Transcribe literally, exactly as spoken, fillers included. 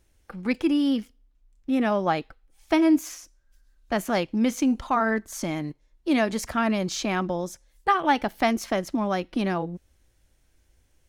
rickety, you know, like fence that's like missing parts and, you know, just kind of in shambles. Not like a fence fence, more like, you know,